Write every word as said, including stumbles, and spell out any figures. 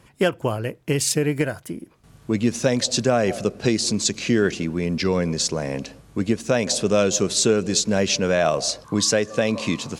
e al quale essere grati. We give thanks today for the peace and security we enjoy in this land. We give thanks for those who have served this nation of ours. We say thank you to the